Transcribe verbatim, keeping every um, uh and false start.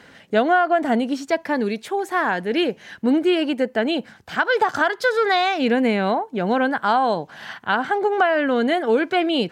영어학원 다니기 시작한 우리 초사 아들이 뭉디 얘기 듣더니 답을 다 가르쳐주네 이러네요. 영어로는 아우, 아, 한국말로는 올빼미